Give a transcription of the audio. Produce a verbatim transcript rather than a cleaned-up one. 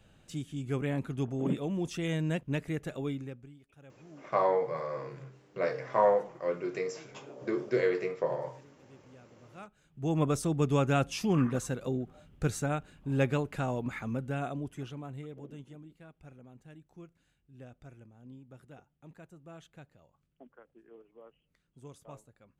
تیکی گەورەیان کردو بۆی ئەو موچەیە نەکرێتە ئەوەی لە بری قەرەبوو. How um, like how I do things do do everything for بۆ مەبەستە و بەدوادات چوون لەسەر ئەو پرسە لەگەڵ کاوە محەممەددا. ئەم و توێژەمان هەیە بۆ دەنگی ئەمریکا پەرلەمانتاری کورد لە پەرلەمانی بەغدا. ئەم کاتت باش کاکاوە. ئەم کاتی ئێوەش باش. زۆر سپاس دەکەم.